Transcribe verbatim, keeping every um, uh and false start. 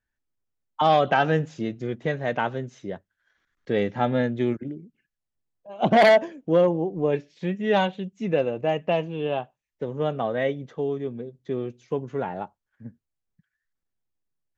哦，达芬奇就是天才达芬奇啊，对他们就是我我我实际上是记得的，但但是怎么说，脑袋一抽就没就说不出来了。